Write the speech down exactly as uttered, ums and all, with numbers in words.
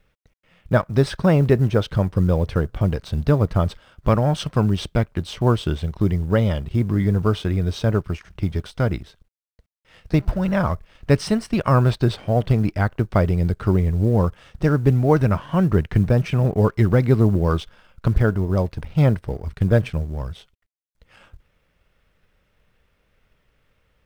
Now, this claim didn't just come from military pundits and dilettantes, but also from respected sources, including RAND, Hebrew University, and the Center for Strategic Studies. They point out that since the armistice halting the active fighting in the Korean War, there have been more than a hundred conventional or irregular wars compared to a relative handful of conventional wars.